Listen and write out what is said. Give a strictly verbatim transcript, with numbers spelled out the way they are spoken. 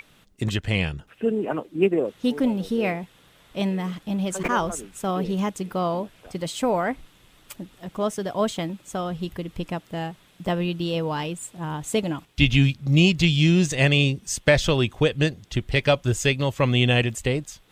in Japan. He couldn't hear in the, in his house, so he had to go to the shore, uh, close to the ocean, so he could pick up the W D A Y's uh, signal. Did you need to use any special equipment to pick up the signal from the United States?